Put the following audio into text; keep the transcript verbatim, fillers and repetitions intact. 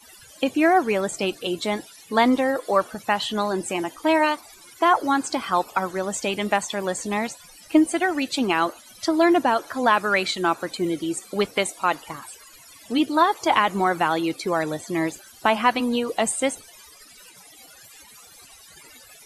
If you're a real estate agent, lender, or professional in Santa Clara that wants to help our real estate investor listeners, consider reaching out to learn about collaboration opportunities with this podcast. We'd love to add more value to our listeners by having you assist